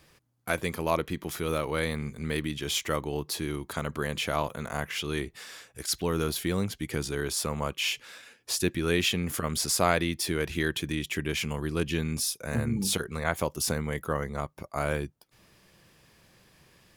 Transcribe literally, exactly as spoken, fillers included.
I think a lot of people feel that way and, and maybe just struggle to kind of branch out and actually explore those feelings because there is so much stipulation from society to adhere to these traditional religions. And mm-hmm. certainly I felt the same way growing up. I